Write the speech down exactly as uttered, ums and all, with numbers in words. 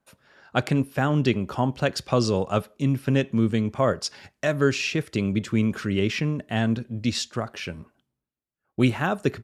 A confounding complex puzzle of infinite moving parts, ever shifting between creation and destruction. We have the